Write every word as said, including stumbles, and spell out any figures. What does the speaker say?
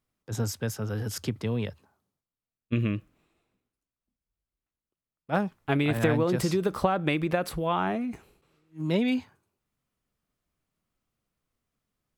business business. I just keep doing it. Mm-hmm. I, I mean, if I, they're I willing just, to do the collab, maybe that's why. Maybe.